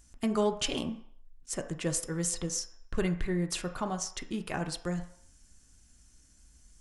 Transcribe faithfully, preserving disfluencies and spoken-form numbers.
"And gold chain," said the just Aristides, putting periods for commas to eke out his breath.